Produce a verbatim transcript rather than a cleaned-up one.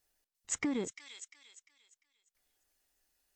作る、